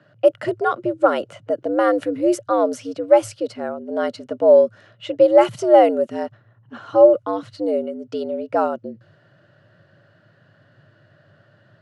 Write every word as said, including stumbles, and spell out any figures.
It could not be right that the man from whose arms he'd rescued her on the night of the ball should be left alone with her a whole afternoon in the Deanery garden.